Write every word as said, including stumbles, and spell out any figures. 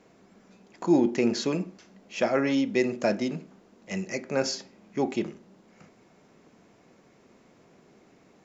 Khoo Teng Soon Sha'ari Bin Tadin and Agnes Joaquim